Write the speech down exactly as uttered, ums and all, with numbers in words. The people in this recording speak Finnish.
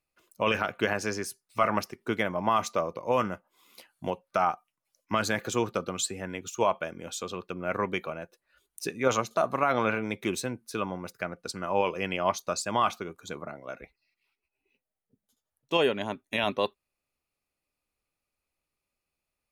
olihan, kyllähän se siis varmasti kykenevä maastoauto on, mutta mä olisin ehkä suhtautunut siihen niin kuin suopeemmin, jos se olisi ollut tämmöinen Rubicon, että se, jos ostaa Wranglerin, niin kyllä sen silloin mun mielestä kannattaisi mennä all in ja ostaa se maastokykyisen Wrangleri. Toi on ihan, ihan totta.